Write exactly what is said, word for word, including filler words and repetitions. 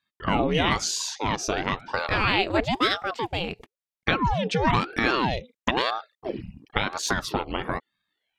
Oh, yes. Yes, I have. Alright, what'd you think? What'd you think? I really enjoyed it. I am obsessed with my